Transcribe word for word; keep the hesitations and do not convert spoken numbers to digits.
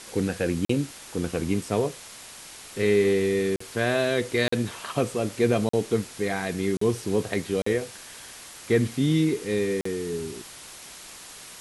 كنا خارجين كنا خارجين سوا. إيه فكان حصل كده موقف يعني بص مضحك شويه. كان في إيه